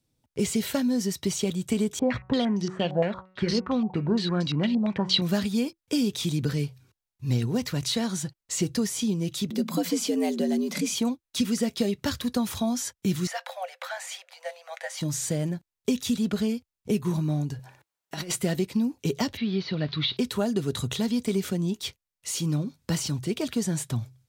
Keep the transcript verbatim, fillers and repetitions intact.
et ses fameuses spécialités laitières pleines de saveurs qui répondent aux besoins d'une alimentation variée et équilibrée. Mais Weight Watchers, c'est aussi une équipe de professionnels de la nutrition qui vous accueille partout en France et vous apprend les principes d'une alimentation saine, équilibrée et gourmande. Restez avec nous et appuyez sur la touche étoile de votre clavier téléphonique. Sinon, patientez quelques instants.